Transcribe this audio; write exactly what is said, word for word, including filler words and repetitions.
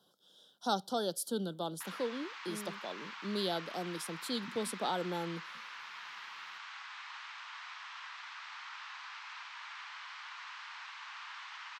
Hötorgets tunnelbanestation i mm. Stockholm med en liksom tygpåse på armen.